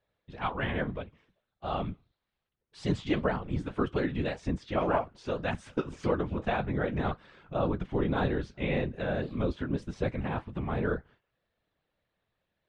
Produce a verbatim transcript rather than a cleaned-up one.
He just outran everybody. Um, since Jim Brown. He's the first player to do that since Jim oh, Brown. Wow. So that's sort of what's happening right now uh, with the forty-niners. And uh, Mostert missed the second half with a minor